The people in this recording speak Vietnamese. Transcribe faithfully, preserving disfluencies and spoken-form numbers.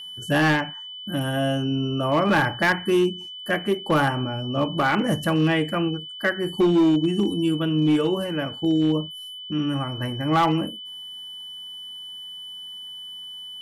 Thực ra à, nó là các cái các cái quà mà nó bán ở trong ngay trong các cái khu ví dụ như Văn Miếu hay là khu um, Hoàng Thành Thăng Long ấy.